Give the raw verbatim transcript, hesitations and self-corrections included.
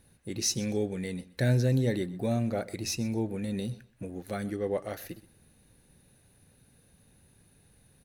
erisinga obunene. Tanzania ly'eggwanga erisinga obunene mu buvanjuba bwa Africa.